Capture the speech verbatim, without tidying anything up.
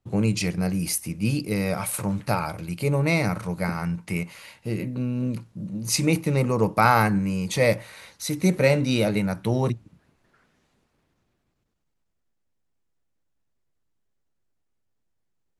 con i giornalisti, di eh, affrontarli, che non è arrogante, eh, mh, si mette nei loro panni, cioè se te prendi allenatori.